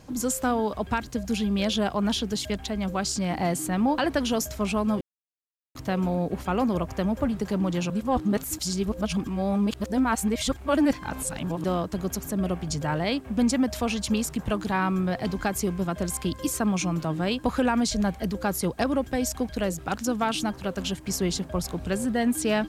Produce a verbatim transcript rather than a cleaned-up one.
Został oparty w dużej mierze o nasze doświadczenia właśnie E S M u, ale także o stworzoną rok temu, uchwaloną rok temu politykę młodzieżową. Do tego, co chcemy robić dalej. Będziemy tworzyć miejski program edukacji obywatelskiej i samorządowej. Pochylamy się nad edukacją europejską, która jest bardzo ważna, która także wpisuje się w polską prezydencję.